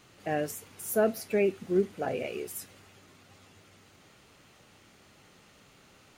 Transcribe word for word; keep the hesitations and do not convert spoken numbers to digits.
as substrate group lyase.